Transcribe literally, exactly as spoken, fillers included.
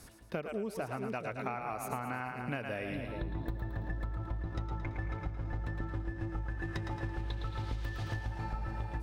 تر اوسه هم دغه کار اسانه نه دی.